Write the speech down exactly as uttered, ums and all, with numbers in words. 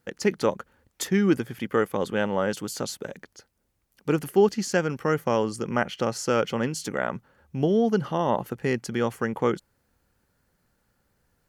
At TikTok, two of the fifty profiles we analysed were suspect. But of the forty-seven profiles that matched our search on Instagram, more than half appeared to be offering, quote,